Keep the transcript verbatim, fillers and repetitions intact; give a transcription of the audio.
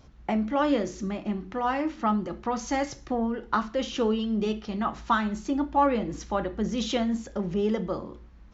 employers may employ from the process pool after showing they cannot find Singaporeans for the positions available